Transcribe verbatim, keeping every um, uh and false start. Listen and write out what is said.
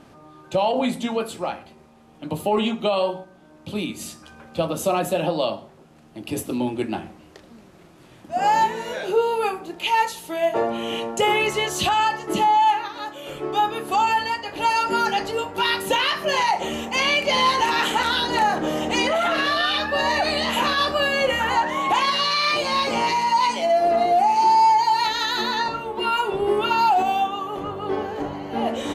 to always do what's right. And before you go, please tell the sun I said hello and kiss the moon goodnight. Who wrote the catchphrase? Days is hard to tell, but before I let the clown on the jukebox I play, ain't that a holler in highway, highway, hey, yeah, yeah, yeah.